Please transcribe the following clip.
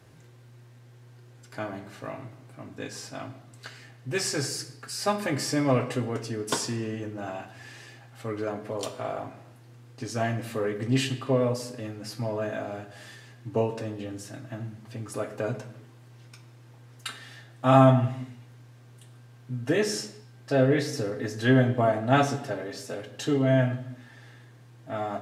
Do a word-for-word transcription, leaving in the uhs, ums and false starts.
coming from from this. Um, this is something similar to what you would see in, uh, for example, uh, design for ignition coils in small uh, boat engines and, and things like that. Um, this thyristor is driven by another thyristor, two N